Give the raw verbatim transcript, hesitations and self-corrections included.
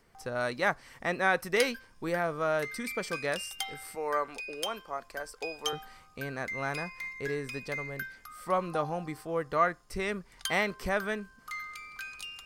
Uh, yeah, and uh, today we have uh, two special guests for um, one podcast over in Atlanta. It is the gentleman from the home before dark, Tim and Kevin.